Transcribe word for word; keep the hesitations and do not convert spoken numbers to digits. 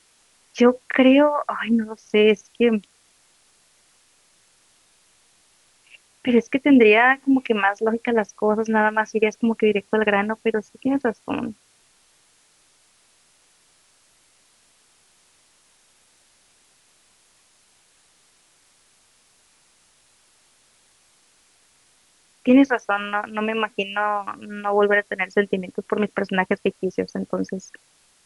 Yo creo, ay, no lo sé, es que, pero es que tendría como que más lógica las cosas, nada más irías como que directo al grano, pero sí tienes razón. Tienes razón, no, no me imagino no volver a tener sentimientos por mis personajes ficticios, entonces